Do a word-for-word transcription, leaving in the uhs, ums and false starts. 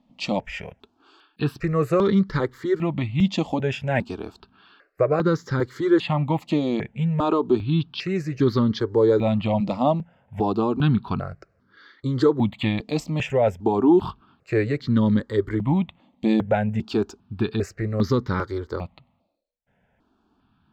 چاپ شد. اسپینوزا این تکفیر رو به هیچ خودش نگرفت و بعد از تکفیرش هم گفت که این مرا به هیچ چیزی جز آنچه باید انجام دهم وادار نمی کند. اینجا بود که اسمش رو از باروخ که یک نام عبری بود به بندیکت د اسپینوزا تغییر داد.